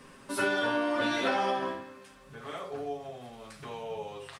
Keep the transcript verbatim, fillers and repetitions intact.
seguridad. De nuevo, un, dos.